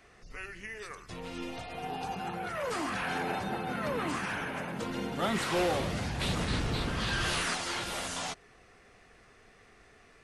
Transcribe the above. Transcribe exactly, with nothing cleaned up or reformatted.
They're here. Round full.